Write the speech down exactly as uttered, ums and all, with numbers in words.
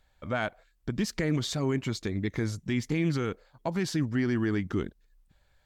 that. But this game was so interesting because these teams are obviously really, really good.